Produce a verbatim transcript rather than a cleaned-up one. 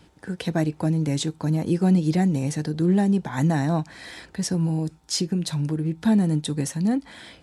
그 개발이권을 내줄 거냐. 이거는 이란 내에서도 논란이 많아요. 그래서 뭐 지금 정부를 비판하는 쪽에서는